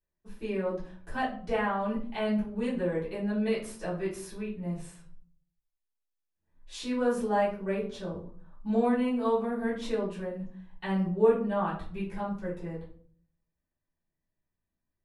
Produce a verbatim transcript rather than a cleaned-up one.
field, cut down and withered in the midst of its sweetness. She was like Rachel, mourning over her children, and would not be comforted.